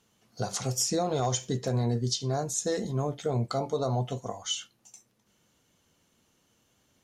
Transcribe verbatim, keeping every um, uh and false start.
La frazione ospita nelle vicinanze inoltre un campo da motocross.